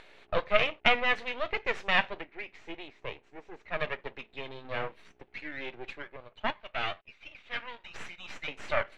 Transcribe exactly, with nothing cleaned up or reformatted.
Okay? And as we look at this map of the Greek city-states, this is kind of at the beginning of the period which we're going to talk about, you see several of these city-states start